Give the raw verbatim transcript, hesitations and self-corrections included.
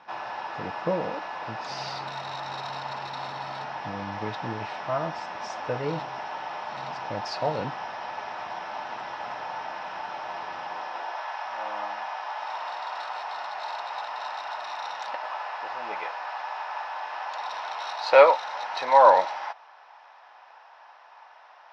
Twenty-four. It's um, reasonably fast, steady. It's quite solid. So, tomorrow